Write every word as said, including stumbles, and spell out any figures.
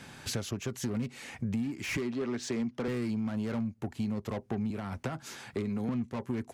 queste associazioni di sceglierle sempre in maniera un pochino troppo mirata e non proprio